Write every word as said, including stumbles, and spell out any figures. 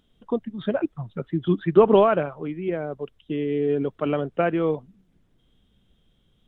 constitucional. O sea, si tú, si tú aprobaras hoy día, porque los parlamentarios